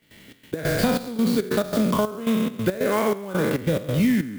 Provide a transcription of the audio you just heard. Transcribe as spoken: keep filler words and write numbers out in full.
That Tuscaloosa Custom Carbine, they are the one that can help you